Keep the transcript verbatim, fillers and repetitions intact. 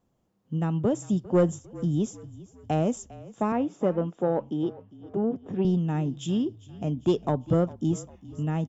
Number sequence is S five seven four eight two three nine G and date of birth is nine